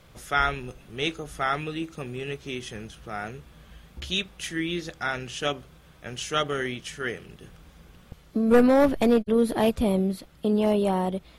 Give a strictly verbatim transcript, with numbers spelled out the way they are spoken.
Fam- make a family communications plan. Keep trees and shrub and shrubbery trimmed. Remove any loose items in your yard